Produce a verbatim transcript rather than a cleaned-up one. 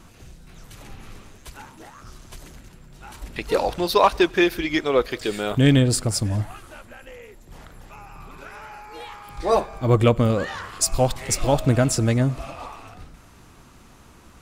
Kriegt ihr auch nur so acht D P für die Gegner oder kriegt ihr mehr? Nee, nee, das ist ganz normal. Wow. Aber glaub mir, es braucht, es braucht eine ganze Menge.